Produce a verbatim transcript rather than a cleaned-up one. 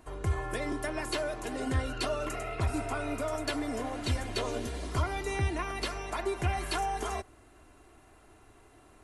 Mental a circle in I town. Body pan ground and me know game done. Already and hard, body cry.